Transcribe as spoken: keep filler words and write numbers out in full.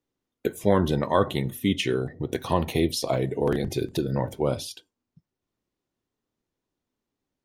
It forms an arcing feature with the concave side oriented to the northwest.